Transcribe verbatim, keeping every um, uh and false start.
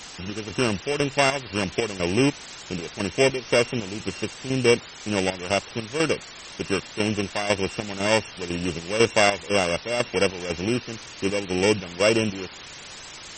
Because if you're importing files, if you're importing a loop into a twenty-four bit session, the loop is sixteen bit, you no longer have to convert it. If you're exchanging files with someone else, whether you're using WAV files, A R F F, whatever resolution, you'll be able to load them right into your